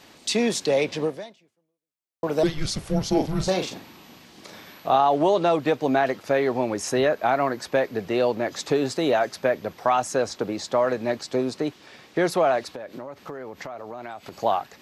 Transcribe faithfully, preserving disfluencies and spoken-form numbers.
Tuesday to prevent you from moving forward to the use of force authorization. Uh, we'll know diplomatic failure when we see it. I don't expect the deal next Tuesday. I expect the process to be started next Tuesday. Here's what I expect. North Korea will try to run out the clock.